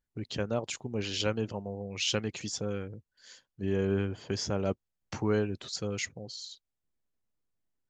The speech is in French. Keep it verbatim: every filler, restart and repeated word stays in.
Le canard, du coup, moi, j'ai jamais vraiment, jamais cuit ça. euh, Mais euh, fait ça à la poêle et tout ça, je pense.